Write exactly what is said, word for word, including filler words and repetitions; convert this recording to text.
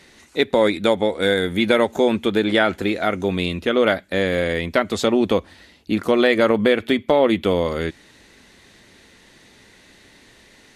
e poi dopo eh, vi darò conto degli altri argomenti. Allora, eh, intanto saluto il collega Roberto Ippolito.